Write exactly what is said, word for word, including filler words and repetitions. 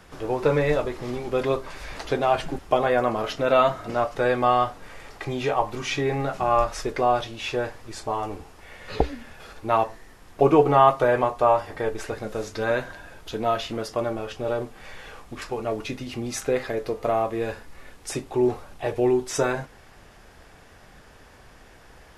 Dovolte mi, abych nyní uvedl přednášku pana Jana Maršnera na téma Kníže Abdrušin a Světlá říše Ismánů. Na podobná témata, jaké vyslechnete zde, přednášíme s panem Maršnerem už na určitých místech a je to právě cyklu evoluce.